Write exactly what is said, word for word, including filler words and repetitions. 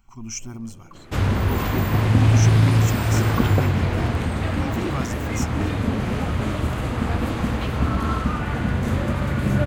kuruluşlarımız var. Vazifesi.